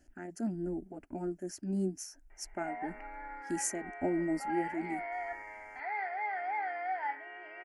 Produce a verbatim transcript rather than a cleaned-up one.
I don't know what all this means, Spargo, he said almost wearily.